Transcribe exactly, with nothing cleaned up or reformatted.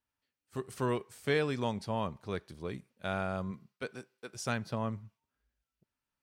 for for a fairly long time collectively. Um, but at the same time,